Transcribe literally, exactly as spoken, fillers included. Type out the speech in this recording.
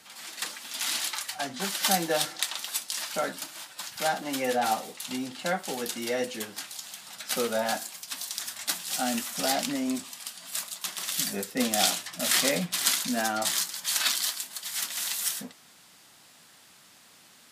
I just kind of start flattening it out, being careful with the edges so that I'm flattening the thing out. Okay, now